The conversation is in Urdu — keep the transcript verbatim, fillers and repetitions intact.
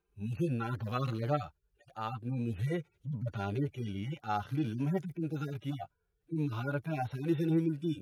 مجھے ناگوار لگا کہ آپ نے مجھے یہ بتانے کے لیے آخری لمحے تک انتظار کیا کہ مہارتیں آسانی سے نہیں ملتی۔